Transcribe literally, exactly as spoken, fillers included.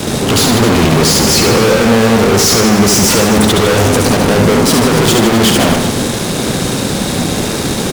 To są drogie inwestycje, ale są inwestycjami, które tak naprawdę są zakreślone mieszkania.